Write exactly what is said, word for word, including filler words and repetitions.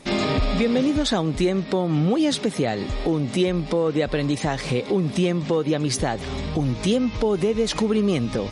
Bienvenidos a un tiempo muy especial, un tiempo de aprendizaje, un tiempo de amistad, un tiempo de descubrimiento.